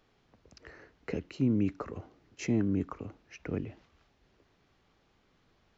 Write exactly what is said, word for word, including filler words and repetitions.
какие микро чем микро что ли